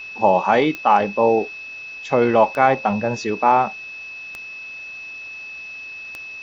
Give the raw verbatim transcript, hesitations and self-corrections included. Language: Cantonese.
婆喺大埔翠樂街等緊小巴